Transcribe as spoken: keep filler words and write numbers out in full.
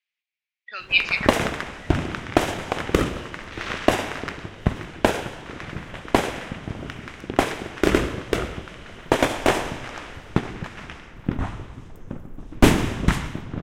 Thường em sẽ